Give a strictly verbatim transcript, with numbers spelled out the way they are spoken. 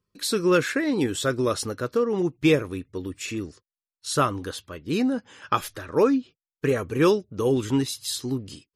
к соглашению, согласно которому первый получил сан господина, а второй приобрел должность слуги.